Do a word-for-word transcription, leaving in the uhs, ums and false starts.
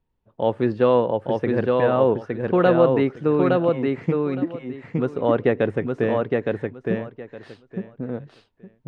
Office जाओ, office से office घर जाओ, पे आओ, ऑफिस से घर थोड़ा पे बहुत आओ, देख लो थोड़ा बहुत इनकी, देख लो थोड़ा बहुत इनकी। देख लो बस और क्या कर इनकी, बस सकते हैं। और क्या कर सकते हैं। और क्या कर सकते हैं।